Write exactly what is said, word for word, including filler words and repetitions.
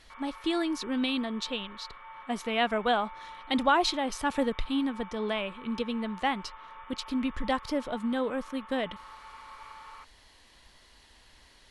My feelings remain unchanged, as they ever will, and why should I suffer the pain of a delay in giving them vent, which can be productive of no earthly good?